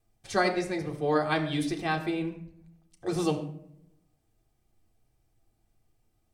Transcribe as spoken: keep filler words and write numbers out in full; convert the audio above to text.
I've tried these things before. I'm used to caffeine. This is a